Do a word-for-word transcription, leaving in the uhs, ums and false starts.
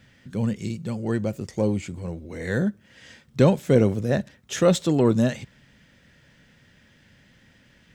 Going to eat. Don't worry about the clothes you're going to wear. Don't fret over that. Trust the Lord in that.